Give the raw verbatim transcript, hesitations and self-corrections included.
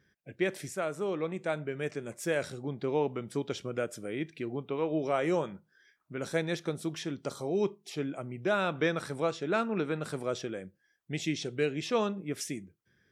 על פי התפיסה הזו לא ניתן באמת לנצח ארגון טרור באמצעות השמדה צבאית, כי ארגון טרור הוא רעיון, ולכן יש כאן סוג של תחרות של עמידה בין החברה שלנו לבין החברה שלהם. מי שישבר ראשון יפסיד.